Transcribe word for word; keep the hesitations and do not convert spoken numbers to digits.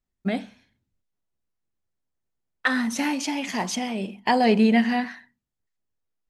ไหมอ่าใช่ใช่ค่ะใช่อร่อยดีนะคะ